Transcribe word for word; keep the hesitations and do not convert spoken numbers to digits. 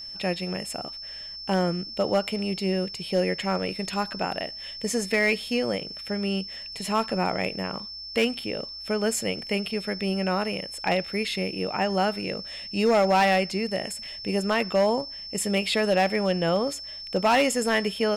judging myself. Um, but what can you do to heal your trauma? You can talk about it. This is very healing for me to talk about right now. Thank you for listening. Thank you for being an audience. I appreciate you. I love you. You are why I do this, because my goal is to make sure that everyone knows the body is designed to heal